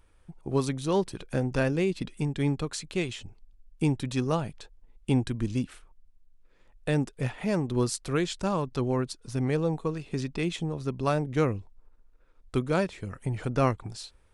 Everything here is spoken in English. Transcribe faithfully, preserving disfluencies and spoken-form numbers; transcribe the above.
was exalted and dilated into intoxication, into delight, into belief. And a hand was stretched out towards the melancholy hesitation of the blind girl, to guide her in her darkness.